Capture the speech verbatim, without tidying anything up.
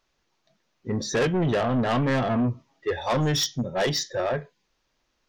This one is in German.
Im selben Jahr nahm er am geharnischten Reichstag